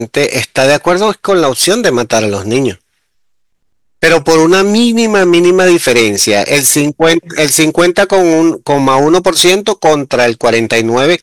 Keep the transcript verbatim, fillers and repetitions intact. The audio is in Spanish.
está de acuerdo con la opción de matar a los niños. Pero por una mínima, mínima diferencia, el cincuenta coma uno por ciento contra el cuarenta y nueve